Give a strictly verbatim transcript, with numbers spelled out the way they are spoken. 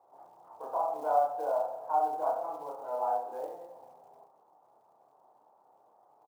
We're talking about uh, how does God come to us in our lives today.